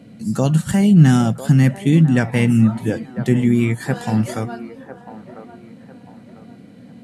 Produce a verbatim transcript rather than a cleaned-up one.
Godfrey ne prenait plus la peine de, de lui répondre.